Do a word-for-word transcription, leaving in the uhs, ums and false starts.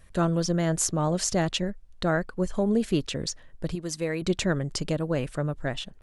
Don was a man small of stature, dark, with homely features, but he was very determined to get away from oppression.